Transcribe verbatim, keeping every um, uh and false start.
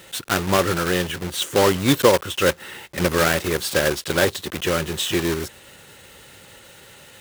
and modern arrangements for youth orchestra in a variety of styles. Delighted to be joined in studio